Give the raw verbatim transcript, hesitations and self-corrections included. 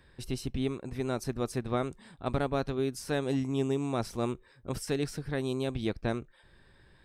эс си пи двенадцать двадцать два обрабатывается льняным маслом в целях сохранения объекта.